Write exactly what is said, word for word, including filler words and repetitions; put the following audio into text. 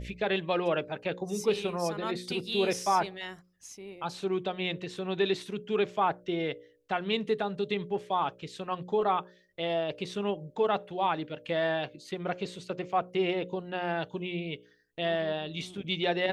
quantificare il valore, perché comunque Sì, sono sono delle strutture fatte antichissime. Sì. assolutamente, sono delle strutture fatte talmente tanto tempo fa che sono ancora, eh, che sono ancora attuali, perché sembra che sono state fatte con, eh, con i, Mm, mm, eh, gli mm. studi di adesso.